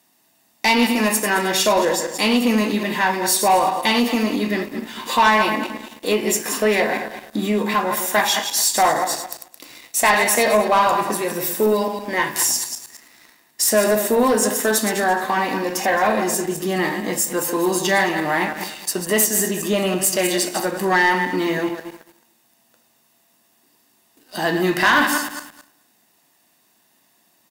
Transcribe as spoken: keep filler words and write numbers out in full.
anything that's been on your shoulders, anything that you've been having to swallow, anything that you've been hiding, it is clear. You have a fresh start. Sad to say, oh wow, because we have the Fool next. So the Fool is the first major arcana in the tarot. It is the beginning. It's the Fool's journey, right? So this is the beginning stages of a brand new, a new path.